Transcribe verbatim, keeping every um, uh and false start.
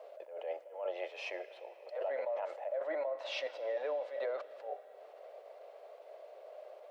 they were doing? They wanted you to shoot sort of every like month. Every month, shooting a little video for